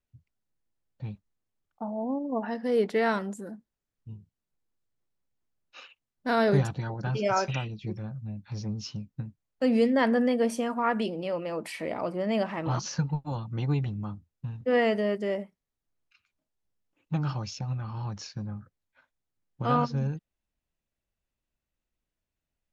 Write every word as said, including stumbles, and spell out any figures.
对，哦，还可以这样子，嗯，那有机对呀对呀，我当会一定要吃。时吃到也觉得嗯很神奇，嗯。那云南的那个鲜花饼，你有没有吃呀？我觉得那个还蛮哦，好。吃过玫瑰饼吗？嗯，对对对，那个好香的，好好吃的。我当嗯，时